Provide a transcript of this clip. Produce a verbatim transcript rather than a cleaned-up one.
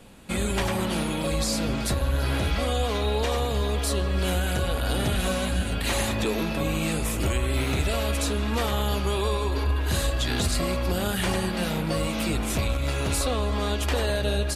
Tomorrow, just take my hand, I'll make it feel so much better.